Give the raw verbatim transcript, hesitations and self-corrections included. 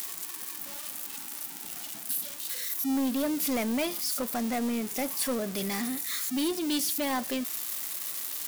Medium flame में इसको पंद्रह मिनट तक छोड़ देना है। बीच बीच में आप